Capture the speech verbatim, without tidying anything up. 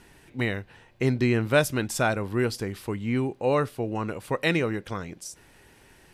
Mayor, in the investment side of real estate for you or for one for any of your clients?